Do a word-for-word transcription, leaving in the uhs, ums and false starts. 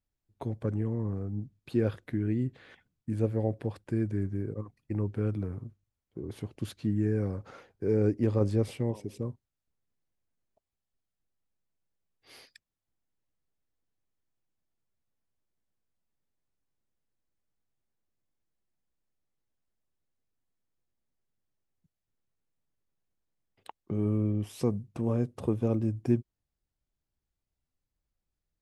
compagnon, euh, Pierre Curie, ils avaient remporté des, des- un prix Nobel euh, euh, sur tout ce qui est euh, euh, irradiation, c'est ça? Euh, ça doit être vers les débuts.